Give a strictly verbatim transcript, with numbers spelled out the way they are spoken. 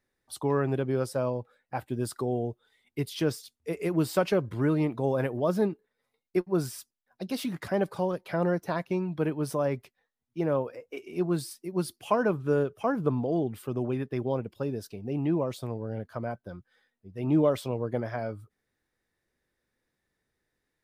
scorer in the W S L after this goal. It's just, it, it was such a brilliant goal. And it wasn't, it was, I guess you could kind of call it counterattacking, but it was like, you know, it, it was, it was part of the, part of the mold for the way that they wanted to play this game. They knew Arsenal were going to come at them. They knew Arsenal were going to have